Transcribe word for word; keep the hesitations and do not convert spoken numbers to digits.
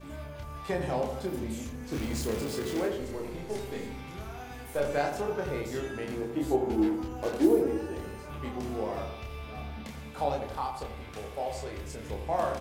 can help to lead to these sorts of situations where people think that that sort of behavior, meaning that people who are doing these things, people who are uh, calling the cops on people falsely in Central Park,